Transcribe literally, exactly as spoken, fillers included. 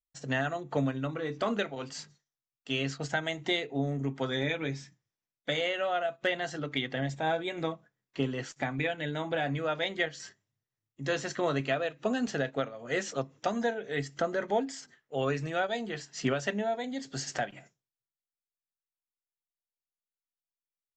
estrenaron como el nombre de Thunderbolts, que es justamente un grupo de héroes. Pero ahora apenas es lo que yo también estaba viendo, que les cambiaron el nombre a New Avengers. Entonces es como de que, a ver, pónganse de acuerdo, ¿es o Thunder, es Thunderbolts o es New Avengers? Si va a ser New Avengers, pues está bien.